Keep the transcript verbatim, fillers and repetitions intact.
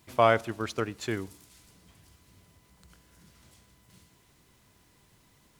five through verse thirty-two.